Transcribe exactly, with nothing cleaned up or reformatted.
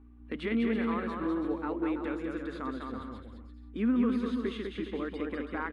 A genuine and honest move will outweigh dozens of dishonest ones. Even the most suspicious people are taken aback